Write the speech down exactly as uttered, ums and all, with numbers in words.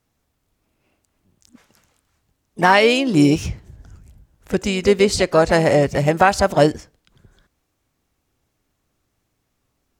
Nej, egentlig ikke. Fordi det vidste jeg godt, at, at han var så vred.